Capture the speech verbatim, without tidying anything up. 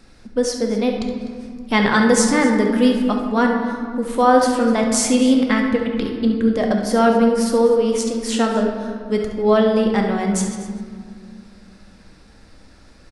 purpose within it, can understand the grief of one who falls from that serene activity into the absorbing, soul-wasting struggle with worldly annoyances.